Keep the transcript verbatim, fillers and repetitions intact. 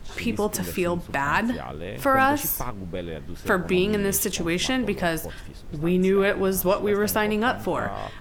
people to feel bad for us for being in this situation because we knew it was what we were signing up for.